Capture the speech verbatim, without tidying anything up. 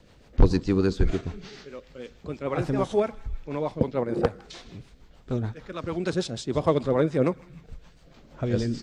positivo de su equipo. Pero eh, ¿contra Valencia va a jugar o no va a jugar contra Valencia? Perdona. Es que la pregunta es esa, si va a jugar contra Valencia o no. Javier, es,